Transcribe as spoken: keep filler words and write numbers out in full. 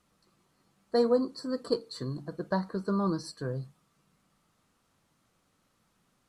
They went to the kitchen at the back of the monastery.